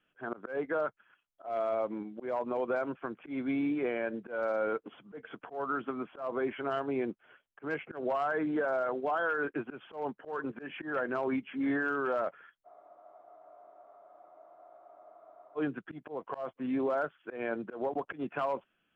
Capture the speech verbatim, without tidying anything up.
Henavega. Um, we all know them from T V, and uh, big supporters of the Salvation Army. And Commissioner, why uh, why are, is this so important this year? I know each year uh, millions of people across the U S and uh, what what can you tell us